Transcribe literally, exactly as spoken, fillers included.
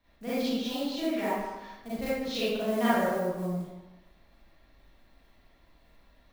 Then she changed her dress and took the shape of another old woman.